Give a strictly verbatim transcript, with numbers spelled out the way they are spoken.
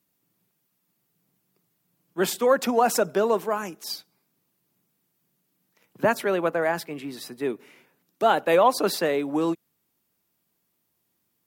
Restore to us a bill of rights. That's really what they're asking Jesus to do. But they also say, will